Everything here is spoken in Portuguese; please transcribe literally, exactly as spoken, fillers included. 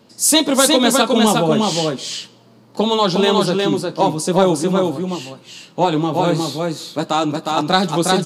Sempre vai Sempre começar, vai começar com, uma com uma voz. Como nós, Como lemos, nós aqui. lemos aqui. Ó, você vai, oh, ouvir, você vai ouvir uma voz. Olha, uma voz, Olha, uma voz vai estar tá, tá atrás de você.